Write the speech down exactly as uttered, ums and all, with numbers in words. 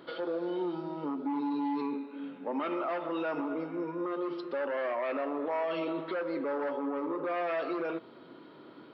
ومن أظلم ممن افترى على الله الكذب وهو يدعى إلى